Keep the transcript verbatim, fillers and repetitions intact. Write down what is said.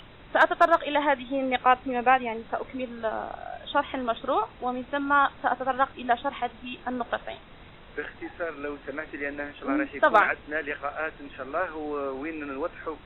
سأتطرق إلى هذه النقاط فيما بعد، يعني سأكمل شرح المشروع ومن ثم سأتطرق إلى شرح هذه النقطتين باختصار لو سمحت، لأن إن شاء الله راح يكون عندنا لقاءات إن شاء الله وين نوضحوا